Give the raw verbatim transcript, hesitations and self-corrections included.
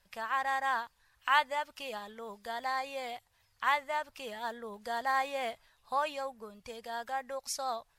كعررا عذابك يالو غلايه عذابك يالو غلايه هويو غنتيغا غدوقسو